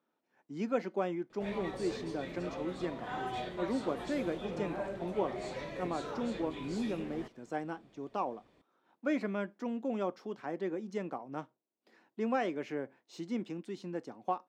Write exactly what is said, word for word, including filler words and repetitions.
一个是关于中共最新的征求意见稿，那如果这个意见稿通过了，那么中国民营媒体的灾难就到了。为什么中共要出台这个意见稿呢？另外一个是习近平最新的讲话，